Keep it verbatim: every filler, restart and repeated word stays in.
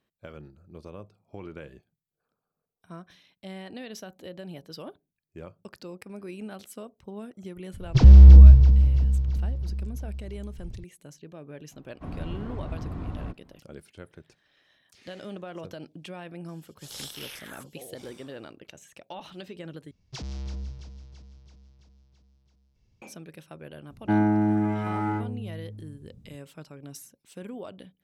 även något annat Holiday. Ja, eh, nu är det så att den heter så. Ja. Och då kan man gå in alltså på Julia Salander på eh, Spotify och så kan man söka det i en offentlig lista så det är bara att börja lyssna på den. Och jag lovar att du kommer gilla den, Gutter. Ja, det är förträffligt. Den underbara så. låten Driving Home for Christmas är också med visserligen i den andra klassiska. Åh, oh, nu fick jag ändå lite som brukar förbereda den här podden. Han var nere i eh, företagarnas förråd